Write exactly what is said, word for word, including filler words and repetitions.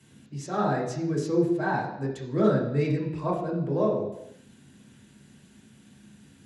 Besides, he was so fat that to run made him puff and blow.